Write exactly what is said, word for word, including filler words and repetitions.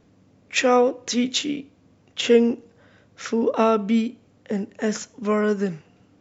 Chao Tzee Cheng Foo Ah Bee and S Varathan